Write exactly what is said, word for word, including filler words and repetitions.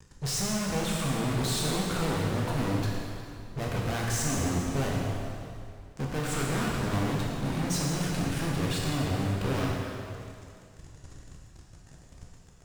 The sound goes through was so cold and quaint, like a back scene in a play, that they forgot the moment the insignificant figure standing in the door.